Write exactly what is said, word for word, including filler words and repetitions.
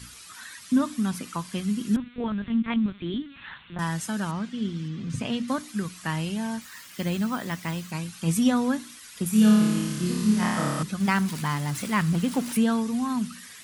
nước nó sẽ có cái vị nước cua nó thanh thanh một tí, và sau đó thì sẽ bớt được cái cái đấy, nó gọi là cái cái cái riêu ấy, cái riêu là ở trong Nam của bà là sẽ làm mấy cái cục riêu đúng không?